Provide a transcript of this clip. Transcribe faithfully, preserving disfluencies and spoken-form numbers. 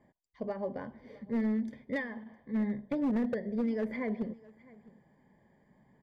好吧，好吧，嗯，那嗯，哎，你们本地那个菜品